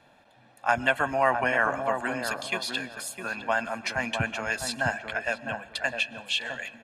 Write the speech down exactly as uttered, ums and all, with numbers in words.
I'm never more aware of a room's acoustics than when I'm trying to enjoy a snack I have no intention of sharing.